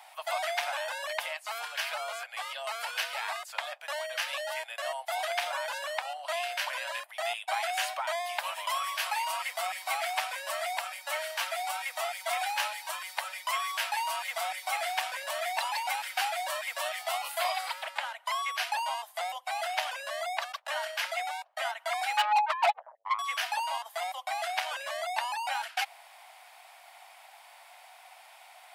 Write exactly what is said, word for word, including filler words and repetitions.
Motherfucking plan. A castle full of cars and a yard full of yachts. A leopard with a mink and an arm full of claps. All hand wound every day by a spot. Get money, money, money, money, money, money, money, money, money, money, money, money, money, money, money, money, money, money, money, money, money, money, money, money, money, money, money, money, motherfucker. Gotta give him the motherfucking money. Gotta give him, gotta give him, give him the motherfucking money. Gotta